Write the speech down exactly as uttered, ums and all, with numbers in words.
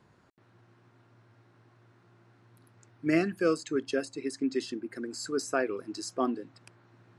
Man fails to adjust to his condition, becoming suicidal and despondent.